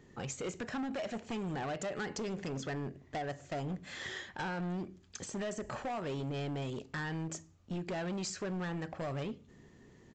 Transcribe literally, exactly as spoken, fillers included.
It's become a bit of a thing, though. I don't like doing things when they're a thing. Um, so there's a quarry near me, and you go and you swim around the quarry.